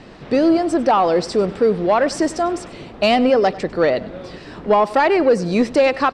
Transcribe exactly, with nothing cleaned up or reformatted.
billions of dollars to improve water systems and the electric grid. While Friday was Youth Day at COP